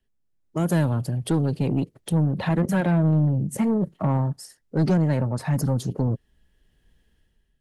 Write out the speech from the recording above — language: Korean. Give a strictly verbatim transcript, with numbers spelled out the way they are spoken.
맞아요, 맞아요. 좀 이렇게 위, 좀 다른 사람 생, 어, 의견이나 이런 거 잘 들어주고,